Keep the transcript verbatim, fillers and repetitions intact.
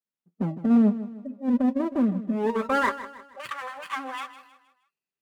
อืมเป็นการแปลว่าต่างกันแล้วก็แบบไม่เอาแล้วไม่เอาแล้ว